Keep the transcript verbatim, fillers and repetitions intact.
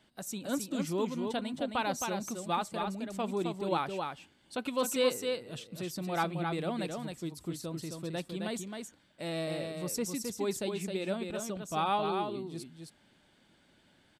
Assim, antes, assim, do, antes jogo, do jogo não tinha nem comparação, comparação que o Vasco era muito favorito, favorito, eu acho. Eu acho. Só que você, Só que você acho, não sei se você morava em Ribeirão, né, que né, que foi discussão, não sei se foi daqui, mas, mas é, você se dispôs a sair de Ribeirão e ir para São Paulo.